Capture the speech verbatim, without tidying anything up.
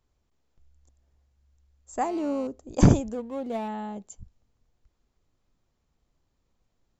салют я иду гулять